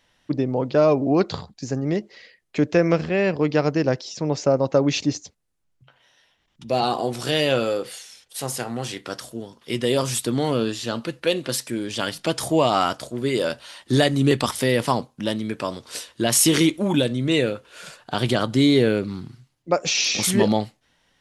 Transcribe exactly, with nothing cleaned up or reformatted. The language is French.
ou des mangas ou autres, des animés, que tu aimerais regarder là, qui sont dans, sa, dans ta wishlist? Bah, en vrai, euh, pff, sincèrement, j'ai pas trop, hein. Et d'ailleurs, justement, euh, j'ai un peu de peine parce que j'arrive pas trop à trouver euh, l'animé parfait. Enfin, l'animé, pardon. La série ou l'animé euh, à regarder euh, Bah, je en ce suis moment.